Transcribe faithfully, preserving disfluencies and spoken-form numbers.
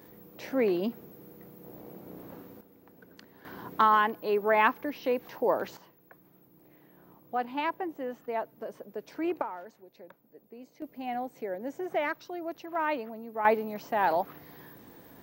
tree on a rafter-shaped horse, what happens is that the, the tree bars, which are th these two panels here, and this is actually what you're riding when you ride in your saddle,